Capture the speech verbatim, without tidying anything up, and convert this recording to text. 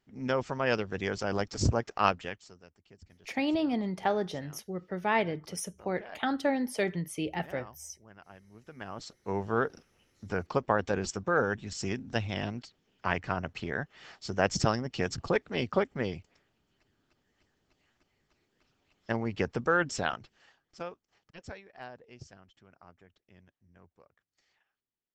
know from my other videos, I like to select objects so that the kids can just... Training and intelligence were provided to support okay. counterinsurgency efforts. Now, when I move the mouse over the clip art that is the bird, you see the hand icon appear. So that's telling the kids, click me, click me. And we get the bird sound. So that's how you add a sound to an object in Notebook.